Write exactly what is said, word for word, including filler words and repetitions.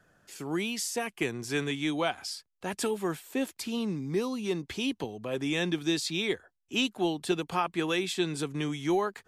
Three seconds in the U S That's over fifteen million people by the end of this year, equal to the populations of New York,